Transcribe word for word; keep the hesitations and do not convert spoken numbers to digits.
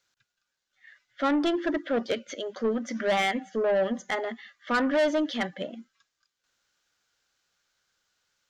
Funding for the projects includes grants, loans, and a fundraising campaign.